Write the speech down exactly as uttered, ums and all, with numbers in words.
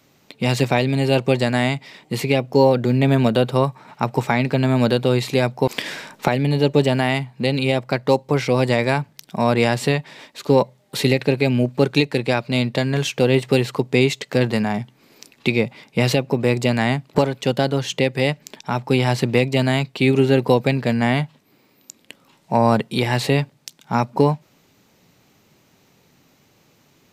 यहाँ से file manager पर जाना है। जैसे कि आपको ढूंढने में मदद हो, आपको फाइंड करने में मदद हो, इसलिए आपको फाइल मैनेजर पर जाना है। देन ये आपका टॉप पर शो हो जाएगा और यहाँ से इसको सिलेक्ट करके मूव पर क्लिक करके आपने इंटरनल स्टोरेज पर इसको पेस्ट कर देना है। ठीक है, यहाँ से आपको बैक जाना है। पर चौथा दो स्टेप है, आपको यहाँ से बैक जाना है, क्यूब ब्राउज़र को ओपन करना है और यहाँ से आपको